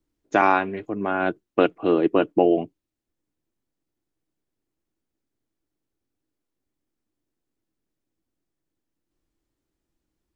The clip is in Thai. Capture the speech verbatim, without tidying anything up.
จานมีคนมาเปิดเผยเปิดโปง